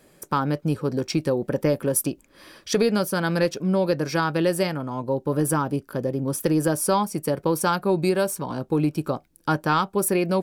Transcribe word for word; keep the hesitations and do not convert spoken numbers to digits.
pametnih odločitev v preteklosti. Še vedno so namreč mnoge države le z eno nogo v povezavi, kadar jim ustreza so, sicer pa vsaka ubira svojo politiko, a ta posredno